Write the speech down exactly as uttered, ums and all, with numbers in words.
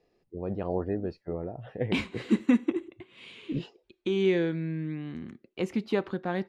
On va dire Angers parce que voilà. Et euh, est-ce que tu as préparé